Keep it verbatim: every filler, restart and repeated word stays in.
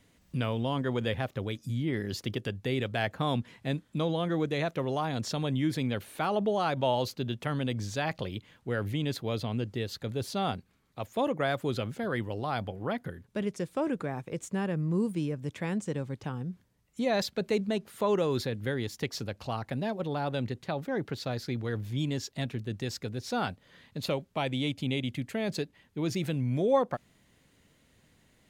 No longer would they have to wait years to get the data back home, and no longer would they have to rely on someone using their fallible eyeballs to determine exactly where Venus was on the disk of the sun. A photograph was a very reliable record. But it's a photograph. It's not a movie of the transit over time. Yes, but they'd make photos at various ticks of the clock, and that would allow them to tell very precisely where Venus entered the disk of the sun. And so by the eighteen eighty-two transit, there was even more...